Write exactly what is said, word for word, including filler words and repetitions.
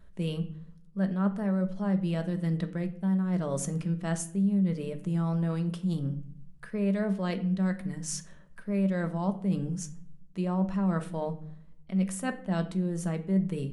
thee, let not thy reply be other than to break thine idols and confess the unity of the all-knowing King, Creator of light and darkness, Creator of all things, the all-powerful, and except thou do as I bid thee,